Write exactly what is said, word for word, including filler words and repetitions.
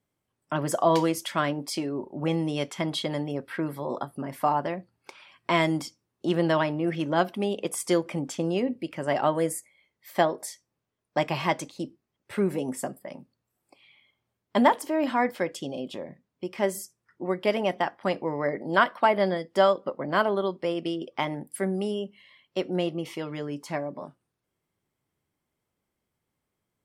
I was always trying to win the attention and the approval of my father. And even though I knew he loved me, it still continued because I always felt like I had to keep proving something. And that's very hard for a teenager because we're getting at that point where we're not quite an adult, but we're not a little baby. And for me, it made me feel really terrible.